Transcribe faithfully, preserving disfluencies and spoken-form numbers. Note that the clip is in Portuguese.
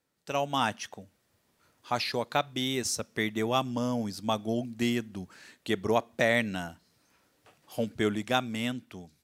Traumático. Rachou a cabeça, perdeu a mão, esmagou o dedo, quebrou a perna, rompeu o ligamento.